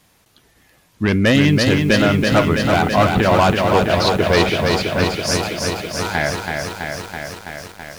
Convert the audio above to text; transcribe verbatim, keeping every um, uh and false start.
Remains have been uncovered by archaeological excavations.